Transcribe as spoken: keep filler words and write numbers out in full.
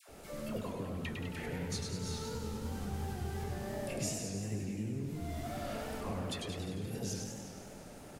according to appearances, except that you are to live as